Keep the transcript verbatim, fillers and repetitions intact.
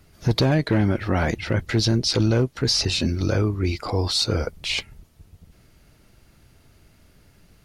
The diagram at right represents a low-precision, low-recall search.